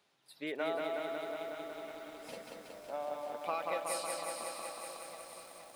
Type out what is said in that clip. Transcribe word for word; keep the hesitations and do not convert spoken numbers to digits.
It's Vietnam. Uh, pockets.